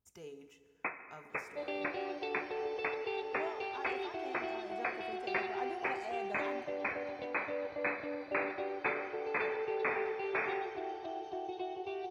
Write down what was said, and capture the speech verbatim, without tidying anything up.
stage of the story. Well, I, if I can, uh, Angelica, if you take over, I do want to add that